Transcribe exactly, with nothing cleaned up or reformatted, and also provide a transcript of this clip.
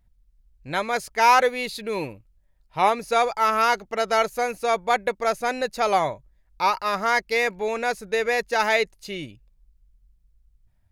नमस्कार विष्णु, हमसभ अहाँक प्रदर्शनसँ बड्ड प्रसन्न छलहुँ आ अहाँकेँ बोनस देबय चाहैत छी।